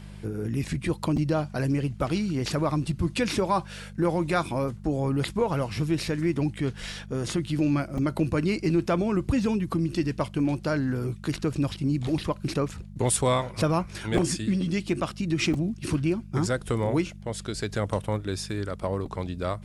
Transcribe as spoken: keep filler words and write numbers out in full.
euh, les futurs candidats à la mairie de Paris et savoir un petit peu quel sera le regard euh, pour le sport. Alors je vais saluer donc euh, ceux qui vont m'accompagner et notamment le président du comité départemental euh, Christophe Nortini. Bonsoir Christophe. Bonsoir. Ça va? Merci. Donc, une idée qui est partie de chez vous, il faut le dire. Hein? Exactement. Oui. Je pense que c'était important de laisser la parole aux candidats